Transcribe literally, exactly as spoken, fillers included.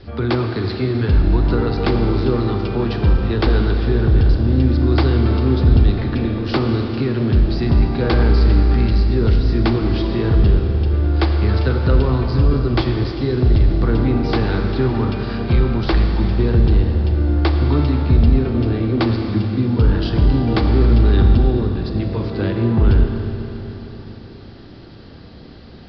Легкой схеме, будто раскинул зерна в почву. Где-то на ферме, смеюсь глазами грустными, как лягушонок Керми. Все декорации, пиздеж, всего лишь термин. Я стартовал к звездам через тернии в провинции Артема, Ёбушской губернии. Годики нервные, юность любимая, шаги неверные, молодость неповторимая.